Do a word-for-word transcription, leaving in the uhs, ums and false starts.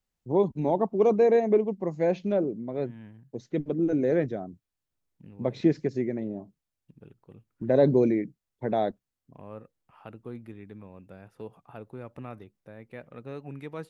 वो मौका पूरा दे रहे हैं, बिल्कुल प्रोफेशनल, मगर हम्म। उसके बदले ले रहे हैं जान। वही। बख्शीश किसी की नहीं है। बिल्कुल। डायरेक्ट गोली, फटाक। और हर कोई ग्रिड में होता है, सो हर कोई अपना देखता है क्या, और अगर उनके पास